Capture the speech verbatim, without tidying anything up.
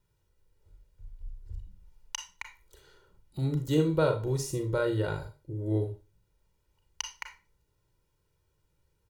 Jem ba bɔ́ sim bá ya wó.